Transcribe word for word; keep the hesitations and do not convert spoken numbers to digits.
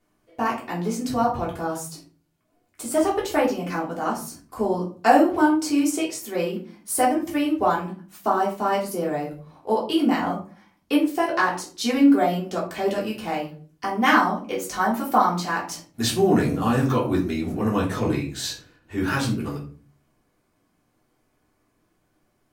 back and listen to our podcast. To set up a trading account with us, call oh one two six three, seven three one, five five zero or email info at dewingrain dot co dot uk. And now it's time for Farm Chat. This morning I have got with me one of my colleagues who hasn't been on the